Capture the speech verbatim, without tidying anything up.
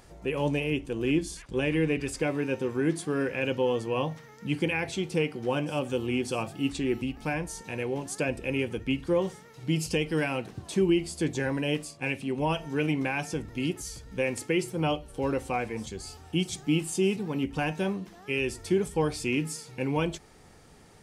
They only ate the leaves. Later, they discovered that the roots were edible as well. You can actually take one of the leaves off each of your beet plants and it won't stunt any of the beet growth. Beets take around two weeks to germinate, and if you want really massive beets, then space them out four to five inches. Each beet seed, when you plant them, is two to four seeds, and one